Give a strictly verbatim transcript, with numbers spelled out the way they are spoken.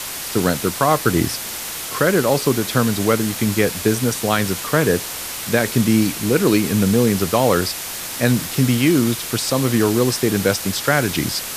to rent their properties. Credit also determines whether you can get business lines of credit that can be literally in the millions of dollars and can be used for some of your real estate investing strategies.